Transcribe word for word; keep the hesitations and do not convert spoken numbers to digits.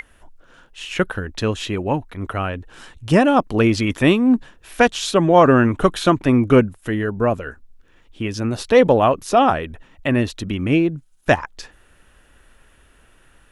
shook her till she awoke and cried, "Get up, lazy thing! Fetch some water and cook something good for your brother. He is in the stable outside, and is to be made fat."